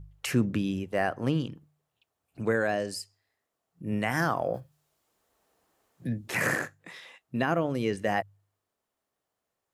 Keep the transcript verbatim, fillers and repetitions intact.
to be that lean. Whereas now, not only is that